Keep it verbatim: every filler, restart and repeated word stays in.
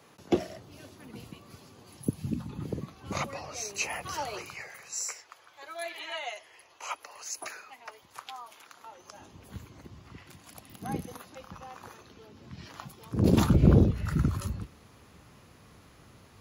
Papa's Chandeliers. How do I do it? Papa's Poo. Oh, oh, yeah. Right, then you take it back.